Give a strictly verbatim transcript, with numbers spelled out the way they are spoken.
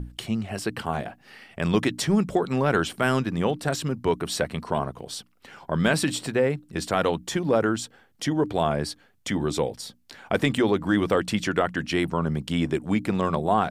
King Hezekiah, and look at two important letters found in the Old Testament book of Second Chronicles. Our message today is titled Two Letters, Two Replies, Two Results. I think you'll agree with our teacher, Doctor J. Vernon McGee, that we can learn a lot